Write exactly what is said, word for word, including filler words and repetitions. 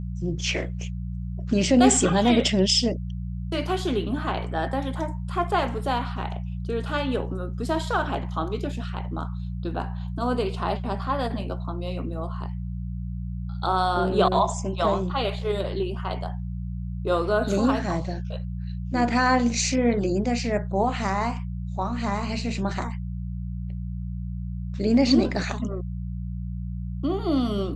你说你喜欢那个城市，对，它是临海的，但是它它在不在海，就是它有没有不像上海的旁边就是海嘛，对吧？那我得查一查它的那个旁边有没有海。呃，有有，它也是临海的，有个出临海口。海的。对，那嗯，它是临的是渤海、黄海还是什么海？临的是哪个海？嗯嗯，